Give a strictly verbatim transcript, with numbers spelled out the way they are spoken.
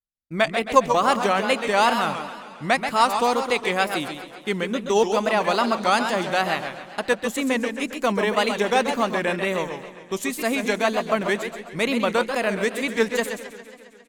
ਮੈਂ ਇੱਥੋਂ ਬਾਹਰ ਜਾਣ ਲਈ ਤਿਆਰ ਹਾਂ। ਮੈਂ ਖਾਸ ਤੌਰ ਉੱਤੇ ਕਿਹਾ ਸੀ ਕਿ ਮੈਨੂੰ ਦੋ ਕਮਰਿਆਂ ਵਾਲਾ ਮਕਾਨ ਚਾਹੀਦਾ ਹੈ ਅਤੇ ਤੁਸੀਂ ਮੈਨੂੰ ਇੱਕ ਕਮਰੇ ਵਾਲੀ ਜਗ੍ਹਾ ਦਿਖਾਉਂਦੇ ਰਹਿੰਦੇ ਹੋ। ਤੁਸੀਂ ਸਹੀ ਜਗ੍ਹਾ ਲੱਭਣ ਵਿੱਚ ਮੇਰੀ ਮਦਦ ਕਰਨ ਵਿੱਚ ਵੀ ਦਿਲਚਸਪ